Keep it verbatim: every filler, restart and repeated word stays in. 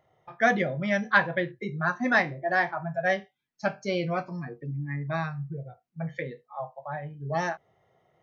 ก็เดี๋ยวไม่งั้นอาจจะไปติดมาร์คให้ใหม่เลยก็ได้ครับมันจะได้ชัดเจนว่าตรงไหนเป็นยังไงบ้างเผื่อแบบมันเฟดออกไปหรือว่า